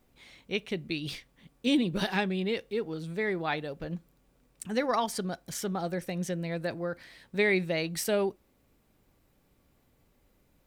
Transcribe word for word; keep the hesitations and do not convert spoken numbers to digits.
It could be anybody. I mean, it, it was very wide open. There were also some, some other things in there that were very vague. So